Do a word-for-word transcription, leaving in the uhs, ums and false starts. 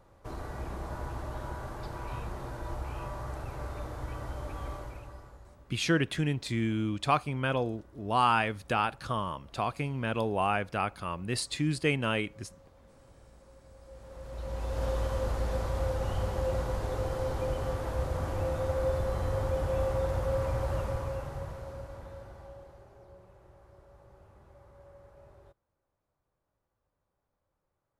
Be sure to tune into talking metal live dot com. talking metal live dot com. This Tuesday night, this